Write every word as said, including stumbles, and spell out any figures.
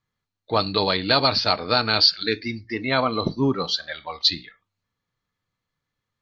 Cuando bailaba sardanas le tintineaban los duros en el bolsillo.